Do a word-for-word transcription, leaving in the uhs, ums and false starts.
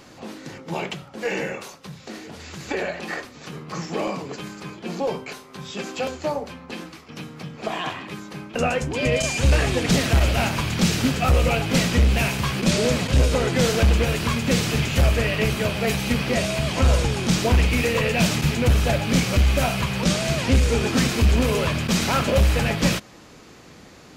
like air. Thick, gross. Look, she's just so fast. Like me, smash and I cannot lie. You otherwise can't deny. The burger and the relic you taste and shove it in your face, you get hurt. Wanna eat it up, you notice that meat was stuck. Eat for the grease and ruin. I'm hooked and I can't